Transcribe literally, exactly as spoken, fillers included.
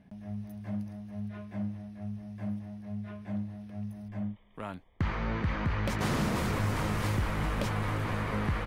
Run.